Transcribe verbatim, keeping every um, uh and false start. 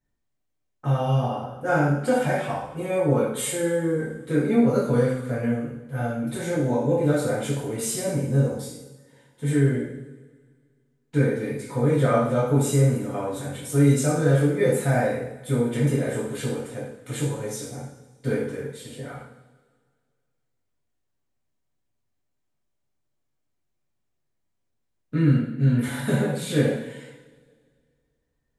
啊，那这还好，因为我吃，对，因为我的口味反正，嗯，就是我我比较喜欢吃口味鲜明的东西，就是对对，口味只要比较够鲜明的话，我就喜欢吃。所以相对来说，粤菜就整体来说不是我太不是我很喜欢。对对，是这样。嗯嗯，是。